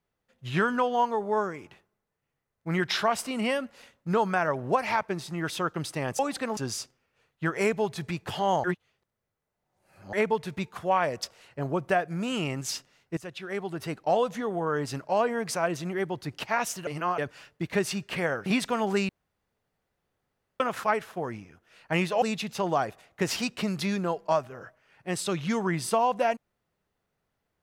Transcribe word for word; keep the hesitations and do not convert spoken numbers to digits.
You're no longer worried. When you're trusting him, no matter what happens in your circumstance, always going to, you're able to be calm. You're able to be quiet. And what that means is that you're able to take all of your worries and all your anxieties and you're able to cast it on him because he cares. He's going to lead you. He's going to fight for you. And he's going to lead you to life because he can do no other. And so you resolve that.